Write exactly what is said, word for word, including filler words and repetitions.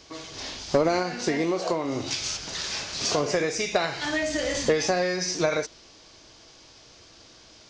Ahora seguimos con, con cerecita. A ver, cerecita. Esa es la receta.